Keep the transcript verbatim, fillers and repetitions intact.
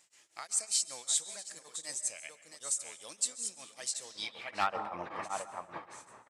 愛西市の小学ろくねん生およそよんじゅうにんを対象に行われたものです。